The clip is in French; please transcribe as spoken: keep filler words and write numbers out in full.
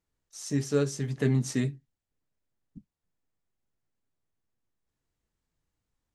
C'est ça, c'est vitamine C.